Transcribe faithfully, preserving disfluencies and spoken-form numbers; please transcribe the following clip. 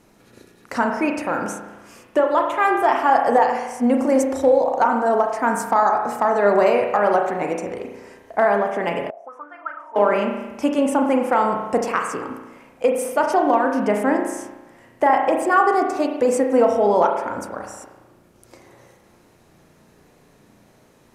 concrete terms, the electrons that, have, that nucleus pull on the electrons far, farther away are electronegativity, or electronegative. So something like fluorine, taking something from potassium. It's such a large difference that it's now going to take basically a whole electron's worth.